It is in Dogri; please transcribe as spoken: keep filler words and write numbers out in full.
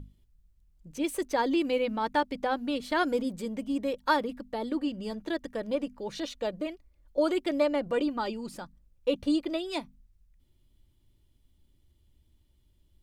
जिस चाल्ली मेरे माता पिता म्हेशा मेरी जिंदगी दे हर इक पैह्लू गी नियंत्रत करने दी कोशश करदे न, ओह्दे कन्नै में बड़ी मायूस आं। एह् ठीक नेईं ऐ।